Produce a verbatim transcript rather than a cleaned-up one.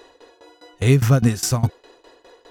évanescente